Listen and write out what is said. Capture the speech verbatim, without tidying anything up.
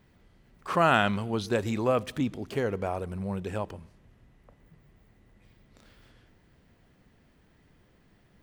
crime was that he loved people, cared about them, and wanted to help them.